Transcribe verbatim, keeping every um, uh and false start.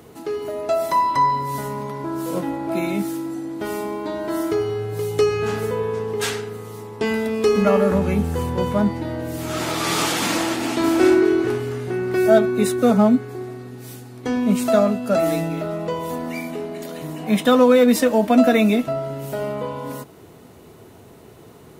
Okay download हो गई, open. अब इसको हम इंस्टॉल कर लेंगे। इंस्टॉल हो गई, अब इसे ओपन करेंगे।